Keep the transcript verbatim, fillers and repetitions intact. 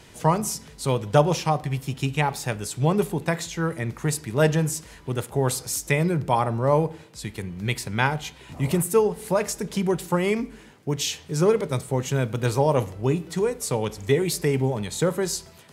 fronts. So the double shot P P T keycaps have this wonderful texture and crispy legends with, of course, a standard bottom row, so you can mix and match. You can still flex the keyboard frame, which is a little bit unfortunate, but there's a lot of weight to it, so it's very stable on your surface.